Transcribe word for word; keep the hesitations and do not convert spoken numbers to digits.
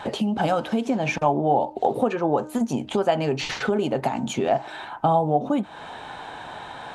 听朋友推荐的时候，我我或者是我自己坐在那个车里的感觉，呃，我会